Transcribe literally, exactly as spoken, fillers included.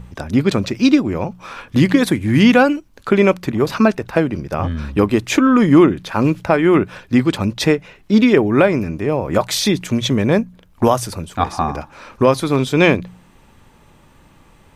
리그 전체 일 위고요. 리그에서 유일한 클린업 트리오 삼 할 때 타율입니다. 음. 여기에 출루율, 장타율, 리그 전체 일 위에 올라 있는데요. 역시 중심에는 로하스 선수가 아하. 있습니다. 로하스 선수는